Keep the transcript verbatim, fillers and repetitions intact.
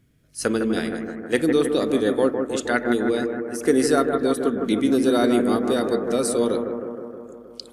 समझ में आएगा। लेकिन दोस्तों अभी रिकॉर्ड स्टार्ट नहीं हुआ है। इसके नीचे आपको दोस्तों डीपी नजर आ रही है, वहाँ पे आपको दस और